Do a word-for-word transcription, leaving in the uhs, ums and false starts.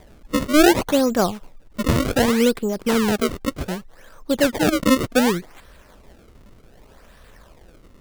His voice trailed off, and I began looking at my mother's picture with a great disdain.